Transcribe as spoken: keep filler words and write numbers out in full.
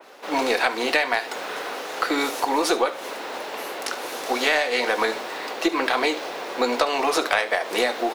มึงอย่าทำอย่างนี้ได้ไหมคือกูรู้สึกว่ากูแย่เองแหละมึงที่มันทำให้มึงต้องรู้สึกอะไรแบบนี้กู